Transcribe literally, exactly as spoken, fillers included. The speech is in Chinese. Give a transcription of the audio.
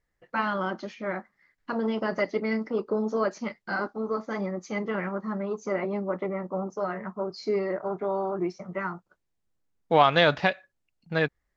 办了，就是他们那个在这边可以工作签呃工作三年的签证，然后他们一起来英国这边工作，然后去欧洲旅行这样子。哇，那也太那